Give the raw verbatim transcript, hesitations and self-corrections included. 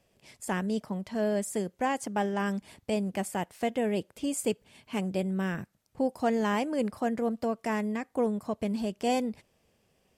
สามีของเธอสืบราชบัลลังก์เป็นกษัตริย์เฟเดริกที่สิบแห่งเดนมาร์กผู้คนหลายหมื่นคนรวมตัวกันณกรุงโคเปนเฮเกน